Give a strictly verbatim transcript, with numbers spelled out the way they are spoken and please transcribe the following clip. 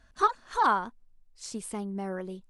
"Ha ha!" she sang merrily.